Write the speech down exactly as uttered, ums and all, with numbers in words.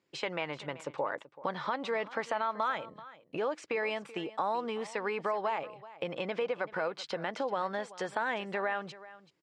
management support, one hundred percent online. You'll experience the all-new Cerebral Way, an innovative approach to mental wellness designed around